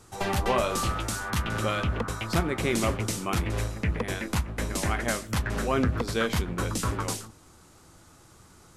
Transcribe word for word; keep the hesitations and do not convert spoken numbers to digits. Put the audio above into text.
was, but something that came up with money. And, you know, I have one possession that, you know,